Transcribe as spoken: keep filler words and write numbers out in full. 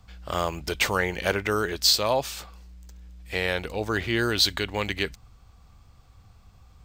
um, the terrain editor itself. And over here is a good one to get